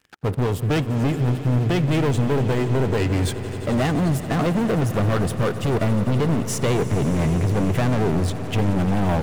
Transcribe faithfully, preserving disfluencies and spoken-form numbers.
with those big, big needles and little, ba- little babies. And that was, I think that was the hardest part too. And we didn't stay at Peyton Manning because when we found out it was Jimmy Lamau,